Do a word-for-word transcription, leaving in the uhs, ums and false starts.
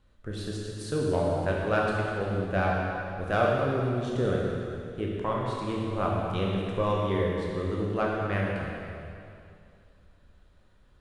persisted so long that Pulaski told him that, without knowing what he was doing, he had promised to give him up at the end of twelve years for a little black mannequin.